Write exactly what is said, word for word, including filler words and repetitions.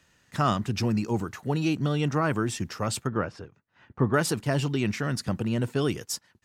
Come to join the over twenty-eight million drivers who trust Progressive. Progressive Casualty Insurance Company and Affiliates.